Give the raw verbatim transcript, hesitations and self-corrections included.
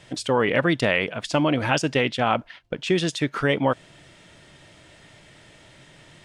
story every day of someone who has a day job but chooses to create more